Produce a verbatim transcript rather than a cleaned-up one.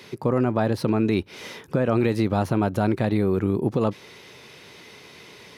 corona virus सम्बन्धी गैर अङ्ग्रेजी भाषामा जानकारीहरू उपलब्ध